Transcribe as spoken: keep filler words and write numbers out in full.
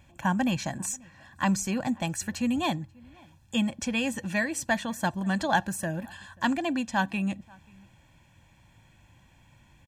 combinations. I'm Sue, and thanks for tuning in. In today's very special supplemental episode, I'm going to be talking